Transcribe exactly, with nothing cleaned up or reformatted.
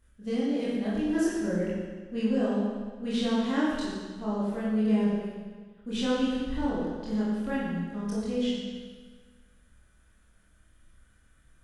Then, if nothing has occurred, we will, we shall have to call a friendly gathering. We shall be compelled to have a friendly consultation.